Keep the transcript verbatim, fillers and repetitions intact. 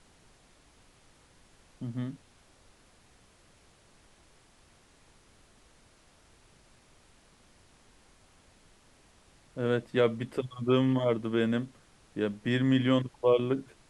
Hı hı. Evet ya, bir tanıdığım vardı benim. Ya bir milyon dolarlık